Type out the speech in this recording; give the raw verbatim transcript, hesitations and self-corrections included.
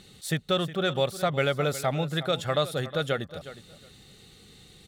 ଶୀତ ଋତୁରେ ବର୍ଷା ବେଳେବେଳେ ସାମୁଦ୍ରିକ ଝଡ଼ ସହିତ ଜଡ଼ିତ ।